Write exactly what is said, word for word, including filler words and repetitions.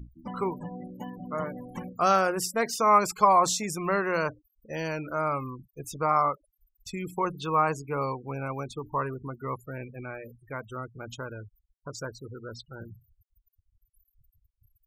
Cool. All right. Uh, this next song is called She's a Murderer, and um, it's about two fourth of Julys ago when I went to a party with my girlfriend and I got drunk and I tried to have sex with her best friend.